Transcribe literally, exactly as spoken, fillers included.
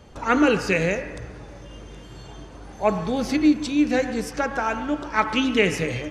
अमल से है और दूसरी चीज़ है जिसका ताल्लुक़ अक़ीदे से है।